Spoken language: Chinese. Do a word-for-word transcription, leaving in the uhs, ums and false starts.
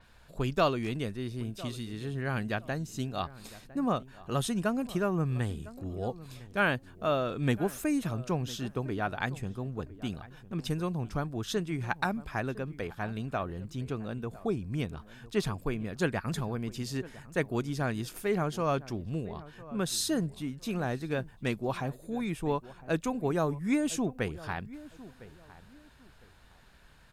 回到了原点，这件事情其实也就是让人家担心啊。那么老师，你刚刚提到了美国，当然呃，美国非常重视东北亚的安全跟稳定啊。那么前总统川普甚至于还安排了跟北韩领导人金正恩的会面啊。这场会面，这两场会面，其实在国际上也是非常受到瞩目啊。那么甚至近来这个美国还呼吁说，呃，中国要约束北韩。